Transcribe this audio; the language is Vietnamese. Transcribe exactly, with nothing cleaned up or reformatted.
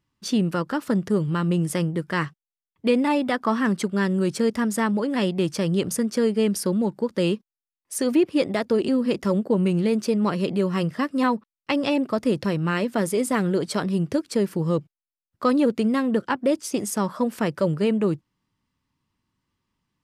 chìm vào các phần thưởng mà mình giành được cả. Đến nay đã có hàng chục ngàn người chơi tham gia mỗi ngày để trải nghiệm sân chơi game số một quốc tế. Sự vi ai pi hiện đã tối ưu hệ thống của mình lên trên mọi hệ điều hành khác nhau, anh em có thể thoải mái và dễ dàng lựa chọn hình thức chơi phù hợp. Có nhiều tính năng được update xịn sò, không phải cổng game đổi